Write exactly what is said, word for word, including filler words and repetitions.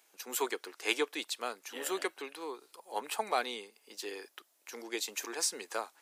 중소기업들, 대기업도 있지만 중소기업들도 예. 엄청 많이 이제 중국에 진출을 했습니다.